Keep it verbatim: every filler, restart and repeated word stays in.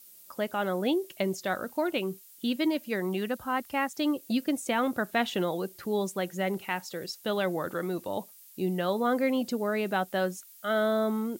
Click on a link and start recording. Even if you're new to podcasting, you can sound professional with tools like Zencastr's filler word removal. You no longer need to worry about those, um,